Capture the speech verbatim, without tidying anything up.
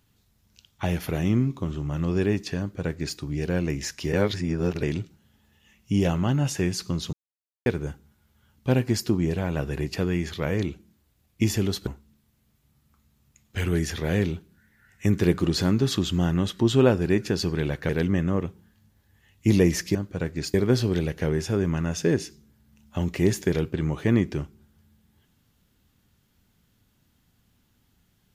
a Efraín con su mano derecha para que estuviera a la izquierda de él, y a Manasés con su mano izquierda para que estuviera a la derecha de Israel, y se los pegó. Pero Israel, entrecruzando sus manos, puso la derecha sobre la cabeza del menor, y la izquierda para que estuviera sobre la cabeza de Manasés, aunque éste era el primogénito.